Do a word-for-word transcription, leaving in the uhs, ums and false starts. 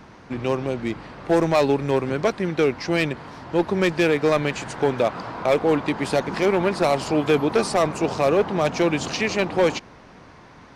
ნორმები ფორმალურ ნორმებად, იმიტომ რომ ჩვენ მოქმედი რეგლამენტშიც ჰქონდა ალკოჰოლი ტიპის საკითხები, რომელიც არ სრულდებოდა სამწუხაროდ, მათ შორის ხშირ შემთხვევაში